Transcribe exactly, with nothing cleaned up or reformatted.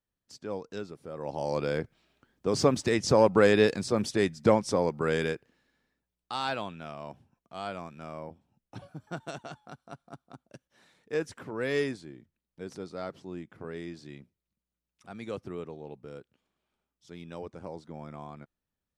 still is a federal holiday, though some states celebrate it and some states don't celebrate it. I don't know. I don't know. It's crazy. It's just absolutely crazy. Let me go through it a little bit so you know what the hell's going on.